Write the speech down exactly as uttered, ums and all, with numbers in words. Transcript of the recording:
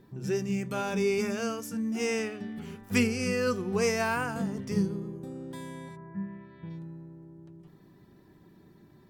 Does anybody else in here feel the way I do?